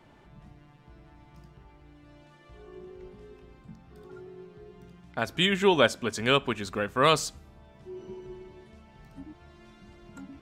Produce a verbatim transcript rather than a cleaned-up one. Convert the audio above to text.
As per usual, they're splitting up, which is great for us.